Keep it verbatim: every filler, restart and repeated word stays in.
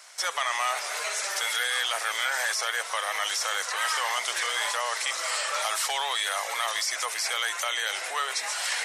En Panamá tendré las reuniones necesarias para analizar esto. En este momento estoy dedicado aquí al foro y a una visita oficial a Italia el jueves.